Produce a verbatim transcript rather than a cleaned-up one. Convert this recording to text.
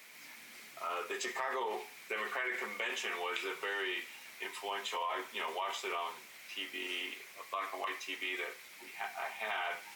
Uh, the Chicago Democratic Convention was a very influential. I, you know, watched it on T V, a black and white T V that we ha- I had.